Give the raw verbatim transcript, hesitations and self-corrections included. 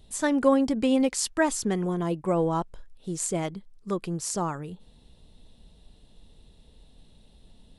"I'm going to be an expressman when I grow up," he said, looking sorry.